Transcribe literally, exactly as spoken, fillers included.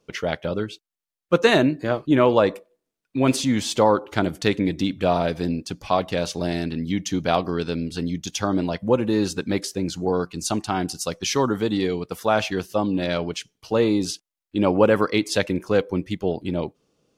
attract others. But then, yeah. you know, like once you start kind of taking a deep dive into podcast land and YouTube algorithms, and you determine like what it is that makes things work. And sometimes it's like the shorter video with the flashier thumbnail, which plays, you know, whatever eight second clip when people, you know,